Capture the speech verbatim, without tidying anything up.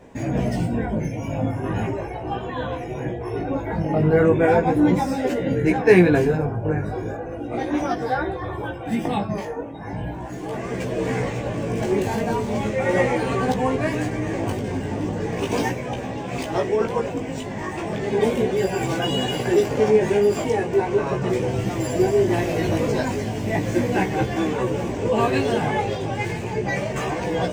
पंद्रह रुपए का दिखते ही भी लग रहा है।